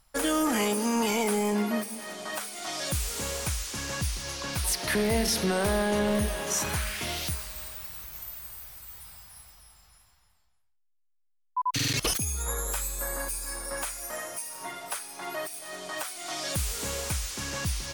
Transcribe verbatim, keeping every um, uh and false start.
Ringing. It's Christmas.